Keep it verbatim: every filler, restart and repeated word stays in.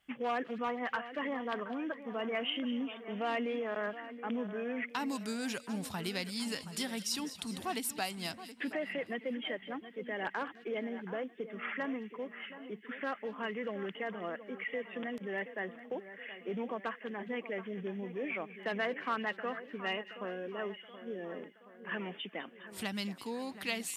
Roanne, on va aller à Ferrières-la-Grande, on va aller à Chény, on va aller euh, à Maubeuge. À Maubeuge, où on fera les valises, direction tout droit l'Espagne. Tout à fait. Nathalie Chatien, qui est à la harpe, et Anaïs Bail, qui est au flamenco. Et tout ça aura lieu dans le cadre exceptionnel de la salle pro, et donc en partenariat avec la ville de Maubeuge. Ça va être un accord qui va être euh, là aussi euh, vraiment superbe. Flamenco, classique.